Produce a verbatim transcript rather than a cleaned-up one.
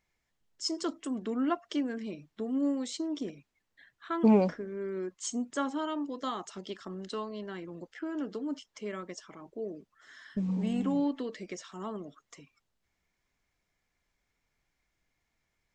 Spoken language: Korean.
진짜 좀 놀랍기는 해. 너무 신기해. 한, 어머, 그, 진짜 사람보다 자기 감정이나 이런 거 표현을 너무 디테일하게 잘하고, 음, 위로도 되게 잘하는 것 같아.